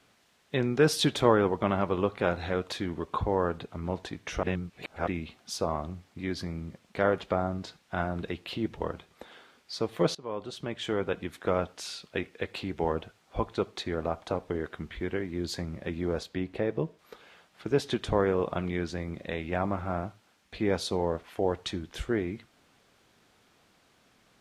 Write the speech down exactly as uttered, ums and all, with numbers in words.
In this tutorial we're going to have a look at how to record a multi-track song using GarageBand and a keyboard. So first of all, just make sure that you've got a, a keyboard hooked up to your laptop or your computer using a U S B cable. For this tutorial I'm using a Yamaha P S R four two three